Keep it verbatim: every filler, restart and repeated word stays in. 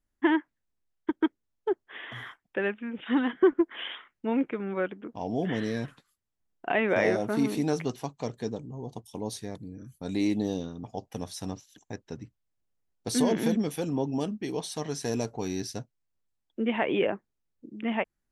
ثلاثين سنة. ممكن برضو. عموما يعني، ايوه ايوه ففي في فاهمة. ناس بتفكر كده، اللي هو طب خلاص يعني ليه ن- نحط نفسنا في الحتة دي. بس هو م- م. الفيلم في المجمل بيوصل رسالة كويسة. دي حقيقة. دي حقيقة.